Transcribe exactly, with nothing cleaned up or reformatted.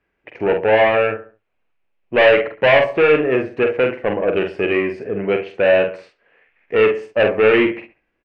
to a bar. Like, Boston is different from other cities in which that it's a very